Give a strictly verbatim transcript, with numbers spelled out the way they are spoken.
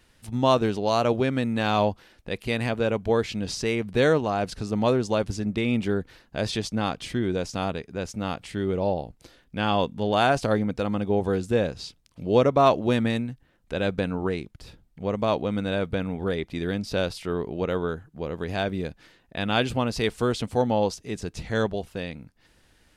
mothers, a lot of women now that can't have that abortion to save their lives because the mother's life is in danger. That's just not true. That's not that's not true at all. Now, the last argument that I'm going to go over is this. What about women that have been raped? What about women that have been raped, either incest or whatever, whatever have you? And I just want to say, first and foremost, it's a terrible thing.